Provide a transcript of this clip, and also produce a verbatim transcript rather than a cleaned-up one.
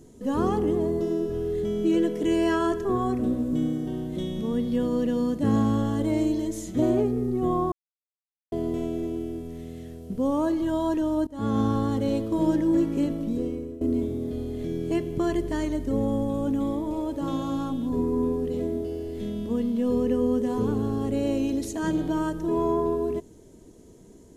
Dare il creatore, voglio lodare il Signore, voglio lodare colui che viene e porta il dono d'amore, voglio lodare il Salvatore.